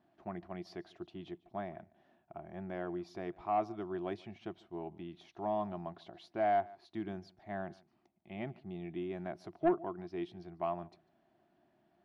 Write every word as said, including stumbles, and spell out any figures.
twenty twenty-six strategic plan. Uh, in there we say positive relationships will be strong amongst our staff, students, parents, and community, and that support organizations and volunteers